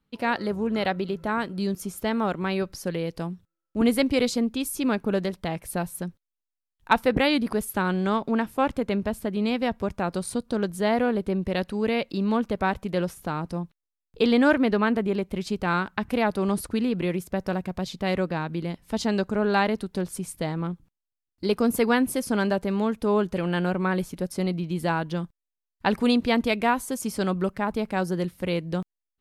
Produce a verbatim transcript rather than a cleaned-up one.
le vulnerabilità di un sistema ormai obsoleto. Un esempio recentissimo è quello del Texas. A febbraio di quest'anno una forte tempesta di neve ha portato sotto lo zero le temperature in molte parti dello stato e l'enorme domanda di elettricità ha creato uno squilibrio rispetto alla capacità erogabile, facendo crollare tutto il sistema. Le conseguenze sono andate molto oltre una normale situazione di disagio. Alcuni impianti a gas si sono bloccati a causa del freddo